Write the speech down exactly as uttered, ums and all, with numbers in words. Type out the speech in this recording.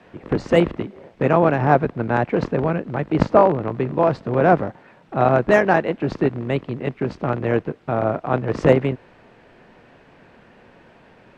for safety. They don't want to have it in the mattress. They want it, it might be stolen or be lost or whatever. Uh, they're not interested in making interest on their uh, on their savings.